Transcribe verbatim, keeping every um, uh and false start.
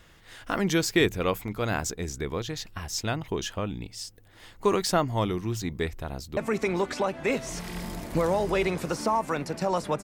همینجاست که اعتراف میکنه از ازدواجش اصلاً خوشحال نیست. کروکس هم حال و روزی بهتر از دو. Everything looks like this. We're all waiting for the sovereign to tell us what's